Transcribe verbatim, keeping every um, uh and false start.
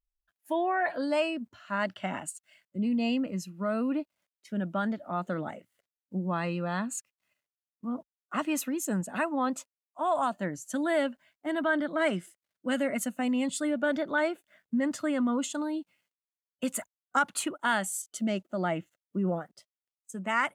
For Les Podcasts. The new name is Road to an Abundant Author Life. Why, you ask? Well, obvious reasons. I want all authors to live an abundant life, whether it's a financially abundant life, mentally, emotionally. It's up to us to make the life we want. So that